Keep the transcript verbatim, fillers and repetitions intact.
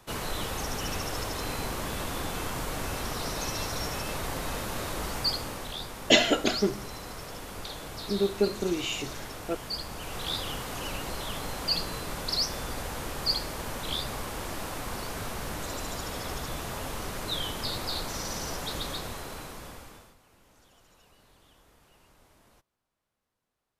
Доктор Прыщик.